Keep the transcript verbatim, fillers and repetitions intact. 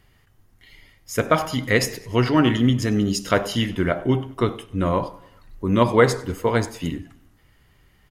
Sa partie est rejoint les limites administratives de la Haute-Côte-Nord au nord-ouest de Forestville.